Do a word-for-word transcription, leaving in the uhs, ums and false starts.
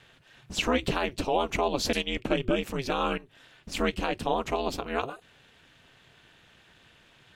three K time trial, set a new P B for his own three K time trial or something or other.